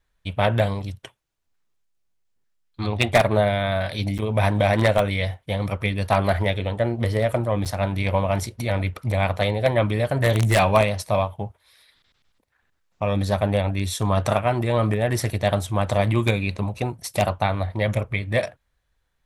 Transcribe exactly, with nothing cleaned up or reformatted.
di Padang gitu. Mungkin karena ini juga bahan-bahannya kali ya, yang berbeda tanahnya gitu kan. Kan biasanya kan kalau misalkan di rumah makan si yang di Jakarta ini kan ngambilnya kan dari Jawa ya setahu aku. Kalau misalkan yang di Sumatera kan dia ngambilnya di sekitaran Sumatera juga gitu. Mungkin secara tanahnya berbeda,